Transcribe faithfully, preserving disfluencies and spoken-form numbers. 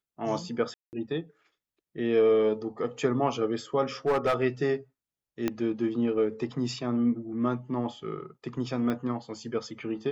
en cybersécurité. Et euh, donc actuellement, j'avais soit le choix d'arrêter et de devenir euh, technicien ou maintenance, euh, technicien de maintenance en cybersécurité,